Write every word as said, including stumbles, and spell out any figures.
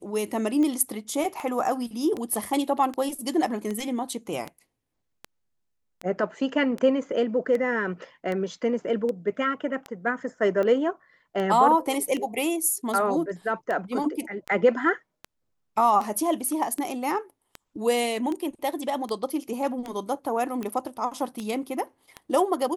وتمارين الاسترتشات حلوه قوي ليه، وتسخني طبعا كويس جدا قبل ما تنزلي الماتش بتاعك. آه، طب في كان تنس قلبه كده، آه، مش تنس قلبه بتاع كده بتتباع في الصيدلية آه، اه برضو. تنس قلبه بريس، اه مظبوط. بالظبط، دي كنت ممكن اجيبها. اه هاتيها البسيها اثناء اللعب، وممكن تاخدي بقى مضادات التهاب ومضادات تورم لفتره عشرة ايام كده. لو ما جابوش